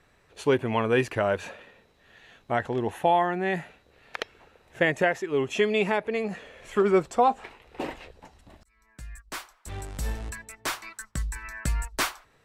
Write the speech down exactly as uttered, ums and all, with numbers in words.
sleep in one of these caves. Make a little fire in there. Fantastic little chimney happening through the top.